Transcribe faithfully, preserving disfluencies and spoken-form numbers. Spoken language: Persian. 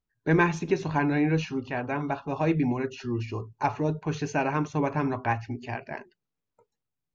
به محضی که سخنرانی را شروع کردم وقفه‌های بیمورد شروع شد. افراد پشت سر هم صحبتم را قطع می‌کردند.